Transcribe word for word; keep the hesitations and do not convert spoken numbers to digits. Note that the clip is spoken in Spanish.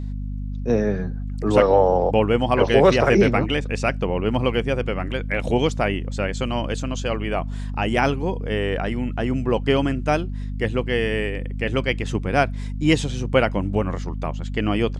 Eh, luego, o sea, volvemos a lo que decía C P Pangles, ¿no? Exacto, volvemos a lo que decía C P Pangles. El juego está ahí, o sea, eso no, eso no se ha olvidado. Hay algo, eh, hay un, hay un bloqueo mental que es lo que, que es lo que hay que superar, y eso se supera con buenos resultados. Es que no hay otra.